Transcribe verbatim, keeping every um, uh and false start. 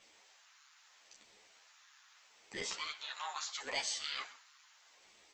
Последние новости в России.